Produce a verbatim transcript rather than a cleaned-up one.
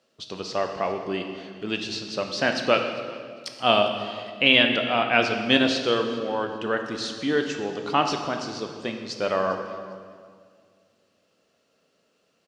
Most of us are probably religious in some sense, but uh, and uh, as a minister, more directly spiritual, the consequences of things that are